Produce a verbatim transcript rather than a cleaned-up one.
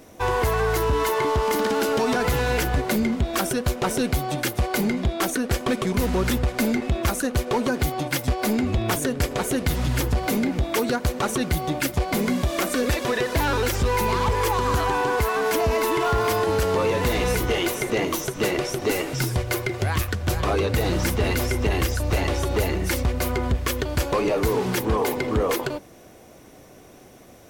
Oh yeah, mm, I say, I say, giddy giddy, mm, I say, make you roll body, mm, I say, oh yeah, giddy giddy, mm, I say, I say, giddy giddy, mm, oh yeah, I say, giddy giddy, mm, I say, make with the dance, so. Oh yeah, dance, dance, dance, dance, dance. Oh yeah, dance, dance, dance, dance, dance. Oh yeah, roll, roll, roll.